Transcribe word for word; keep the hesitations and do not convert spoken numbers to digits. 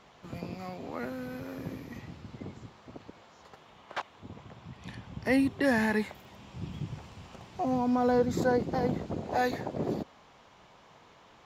Away. Hey, daddy. Oh, my lady say, hey, hey.